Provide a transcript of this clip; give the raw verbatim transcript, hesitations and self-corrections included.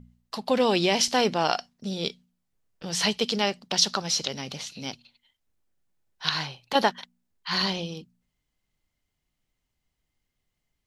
心を癒したい場に、もう最適な場所かもしれないですね。はい。ただ、はい。